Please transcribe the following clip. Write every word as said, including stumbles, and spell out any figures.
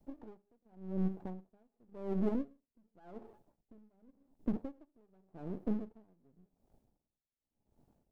Großbritannien, Frankreich, Belgien, die Schweiz, Finnland, die Tschechoslowakei und Italien.